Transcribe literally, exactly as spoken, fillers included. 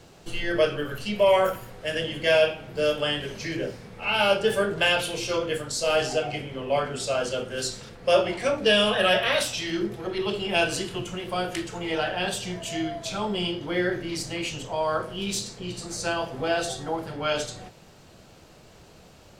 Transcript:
here by the river Kibar, and then you've got the land of Judah. Uh, different maps will show different sizes. I'm giving you a larger size of this. But we come down, and I asked you, we're going to be looking at Ezekiel twenty-five through twenty-eight, I asked you to tell me where these nations are, east, east and south, west, north and west.